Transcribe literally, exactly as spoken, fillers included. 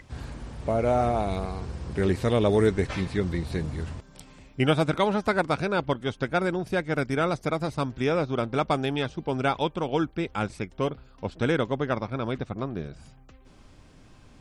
para realizar las labores de extinción de incendios. Y nos acercamos hasta Cartagena porque Ostecar denuncia que retirar las terrazas ampliadas durante la pandemia supondrá otro golpe al sector hostelero. COPE Cartagena, Maite Fernández.